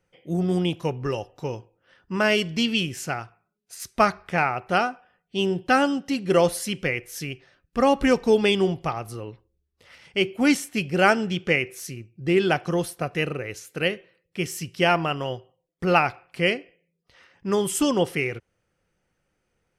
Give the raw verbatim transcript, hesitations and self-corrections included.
un unico blocco, ma è divisa, spaccata in tanti grossi pezzi, proprio come in un puzzle. E questi grandi pezzi della crosta terrestre, che si chiamano placche, non sono fermi.